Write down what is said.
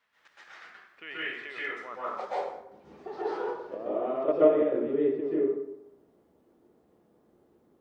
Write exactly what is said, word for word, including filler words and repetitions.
Three, two, one. Uh, starting in three, two.